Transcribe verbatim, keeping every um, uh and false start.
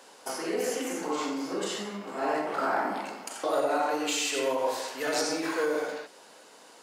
Здається, це кожен злочин буває покарання. Але радий, що я зміг